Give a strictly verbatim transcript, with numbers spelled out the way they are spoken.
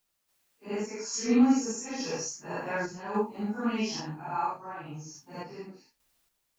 It is extremely suspicious that there's no information about brains that didn't